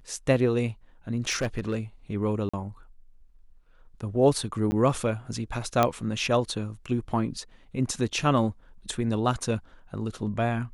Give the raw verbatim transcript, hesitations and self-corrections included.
Steadily and intrepidly he rode along. The water grew rougher as he passed out from the shelter of Blue Point into the channel between the latter and Little Bear.